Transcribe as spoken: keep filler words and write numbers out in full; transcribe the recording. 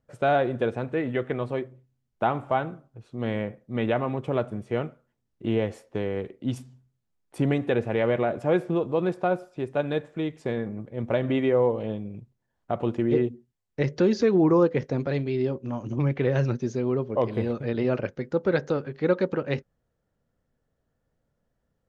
está interesante y yo que no soy tan fan, pues, me, me llama mucho la atención y este, y s- sí me interesaría verla. ¿Sabes dó- dónde estás? Si está en Netflix, en, en Prime Video, en Apple Eh, T V. Estoy seguro de que está en Prime Video. No, no me creas, no estoy seguro porque he Ok. leído, he leído al respecto, pero esto creo que pro-